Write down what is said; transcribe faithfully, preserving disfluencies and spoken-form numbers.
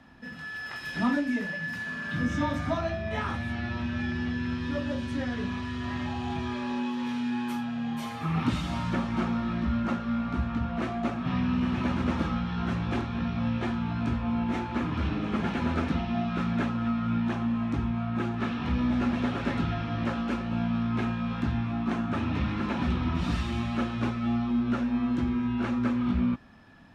Come and get it. This song's called Enough. You're vegetarian.